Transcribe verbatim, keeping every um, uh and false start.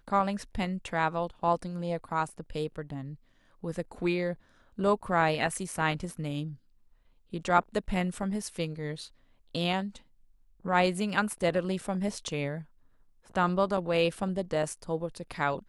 Carling's pen travelled haltingly across the paper then, with a queer, low cry as he signed his name. He dropped the pen from his fingers and, rising unsteadily from his chair, stumbled away from the desk towards the couch